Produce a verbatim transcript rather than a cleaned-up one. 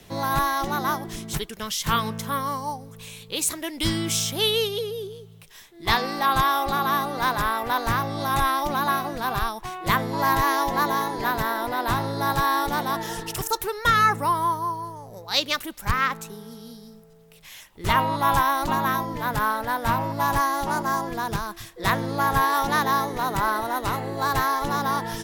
La la la, je fais tout en chantant et ça me donne du chic. La la la la la la la la la la la la la la la la la la la la la la la la la la. Je trouve ça plus marrant et bien plus pratique. La la la la la la la la la la la la la la la la la la la la la la la la la la.